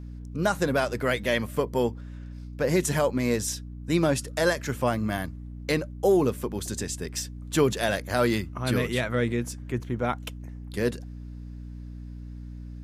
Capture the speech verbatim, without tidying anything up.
nothing about the great game of football, but here to help me is the most electrifying man in all of football statistics, George Elek. How are you, Hi, George? Mate. Yeah, very good. Good to be back. Good.